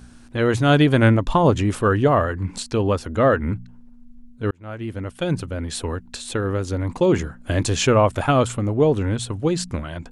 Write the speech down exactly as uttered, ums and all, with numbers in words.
There was not even an apology for a yard, still less a garden. There was not even a fence of any sort to serve as an enclosure and to shut off the house from the wilderness of wasteland.